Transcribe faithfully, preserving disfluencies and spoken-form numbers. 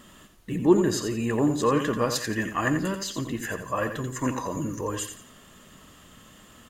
Die Bundesregierung sollte was für den Einsatz und die Verbreitung von Common Voice